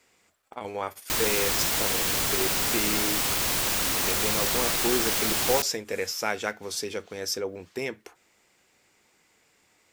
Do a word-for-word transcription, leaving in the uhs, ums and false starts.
a uma festa, um bebê, entendendo? Alguma coisa que ele possa interessar, já que você já conhece ele há algum tempo.